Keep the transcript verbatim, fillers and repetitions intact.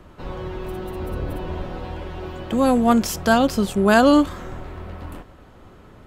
Do I want stealth as well?